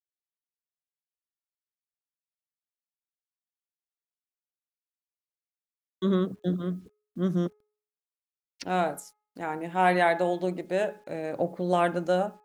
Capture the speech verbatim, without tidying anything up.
Hı hı. Hı hı. Hı hı. Evet, yani her yerde olduğu gibi, eee, okullarda da